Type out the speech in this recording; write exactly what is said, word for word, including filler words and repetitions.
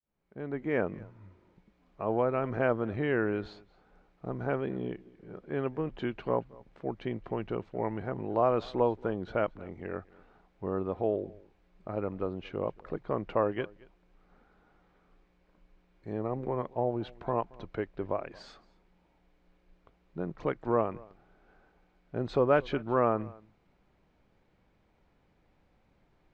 And again, uh, what I'm having here is I'm having, in Ubuntu twelve fourteen point oh four, I'm having a lot of slow things happening here where the whole item doesn't show up. Click on target, and I'm going to always prompt to pick device. Then click run. And so that should run